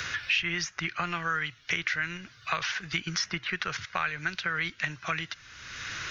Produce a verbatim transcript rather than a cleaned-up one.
She is the honorary patron of the Institute of Parliamentary and Political